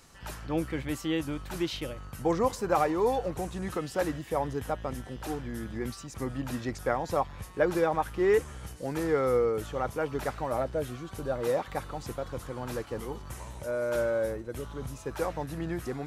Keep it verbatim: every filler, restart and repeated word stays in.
Donc je vais essayer de tout déchirer. Bonjour, c'est Dario. On continue comme ça les différentes étapes hein, du concours du, du M six Mobile D J Experience. Alors là vous avez remarqué, on est euh, sur la plage de Carcan. Alors la plage est juste derrière. Carcan, c'est pas très très loin de Lacanau. Euh, il va bientôt être dix-sept heures. Dans dix minutes, il y a mon